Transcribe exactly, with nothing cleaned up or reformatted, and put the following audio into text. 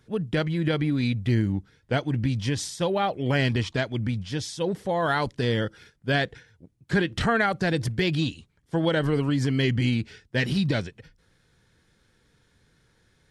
would W W E do that would be just so outlandish, that would be just so far out there, that could it turn out that it's Big E, for whatever the reason may be, that he does it?